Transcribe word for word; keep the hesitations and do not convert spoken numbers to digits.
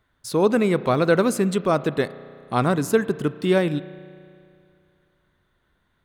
சோதனைய பல தடவ செஞ்சு பார்த்துட்டேன், ஆனா ரிசல்ட் திருப்தியா இல்ல.